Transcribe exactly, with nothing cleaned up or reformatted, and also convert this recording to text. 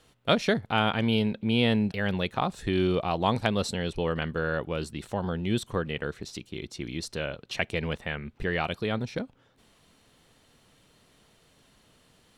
Oh, sure. Uh, I mean, me and Aaron Lakoff, who uh, longtime listeners will remember was the former news coordinator for C K U T. We used to check in with him periodically on the show.